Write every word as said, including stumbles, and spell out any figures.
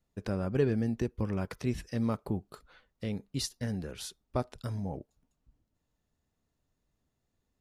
interpretada brevemente por la actriz Emma Cooke en EastEnders, Pat and Moe.